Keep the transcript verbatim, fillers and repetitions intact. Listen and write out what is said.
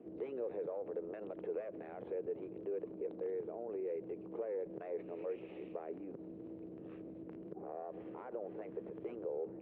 Dingell has offered amendment to that now, said that he can do it if there is only a declared national emergency by you. Uh, I don't think that the Dingell